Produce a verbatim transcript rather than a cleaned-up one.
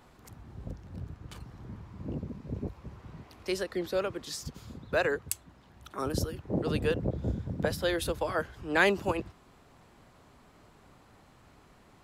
Tastes like cream soda, but just better. Honestly, really good. Best flavor so far. nine point